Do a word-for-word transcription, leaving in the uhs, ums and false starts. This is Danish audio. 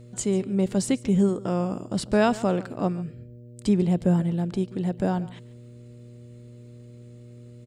til med forsigtighed og, og spørge folk, om de vil have børn, eller om de ikke vil have børn.